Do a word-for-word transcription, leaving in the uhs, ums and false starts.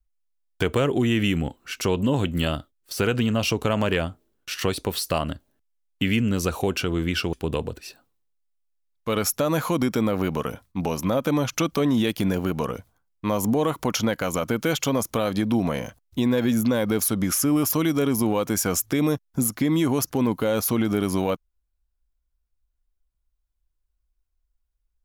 Тепер уявімо, що одного дня всередині нашого крамаря щось повстане, і він не захоче вивішувати подобатися. Перестане ходити на вибори, бо знатиме, що то ніякі не вибори. На зборах почне казати те, що насправді думає, і навіть знайде в собі сили солідаризуватися з тими, з ким його спонукає солідаризувати.